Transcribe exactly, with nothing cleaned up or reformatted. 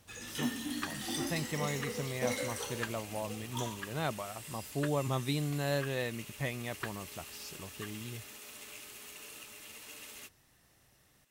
Så, så tänker man ju liksom mer att man skulle vilja vara mångmiljonär bara. Att man får, man vinner mycket pengar på någon slags lotteri.